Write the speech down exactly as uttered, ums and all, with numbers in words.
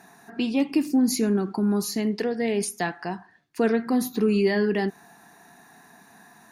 La capilla que funcionó como centro de estaca fue reconstruida durante la Guerra Civil.